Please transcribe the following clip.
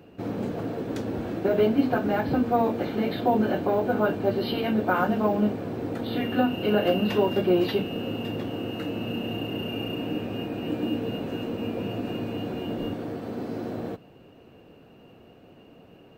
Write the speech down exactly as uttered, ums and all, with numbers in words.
Vær venligst opmærksom på, at flexrummet er forbeholdt passagerer med barnevogne, cykler eller anden stor bagage.